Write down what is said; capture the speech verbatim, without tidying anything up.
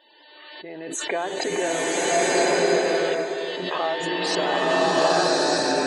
And it's got to go. Positive side.